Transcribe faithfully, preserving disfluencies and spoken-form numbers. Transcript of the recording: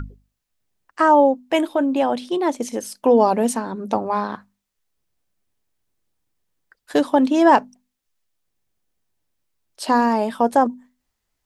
เอาเป็นคนเดียวที่นาร์ซิสซิสกลัวด้วยซ้ำตรงว่าคือคนที่แบบใช่เขาจะ